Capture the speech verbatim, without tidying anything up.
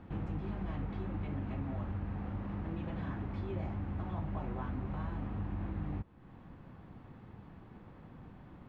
จริงๆที่ทำงานทุกที่มันเป็นเหมือนกันหมดมันมีปัญหาทุกที่แหละต้องลองปล่อยวางดูบ้าง